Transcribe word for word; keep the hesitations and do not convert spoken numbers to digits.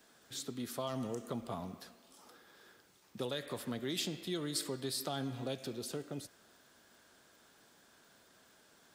to be far more compound. The lack of migration theories for this time led to the circumstance